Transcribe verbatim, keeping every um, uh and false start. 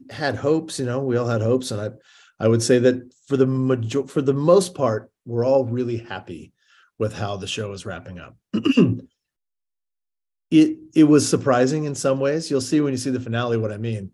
had hopes, you know, we all had hopes. And I, I would say that for the major, for the most part, we're all really happy with how the show is wrapping up. it, it was surprising in some ways. You'll see when you see the finale what I mean.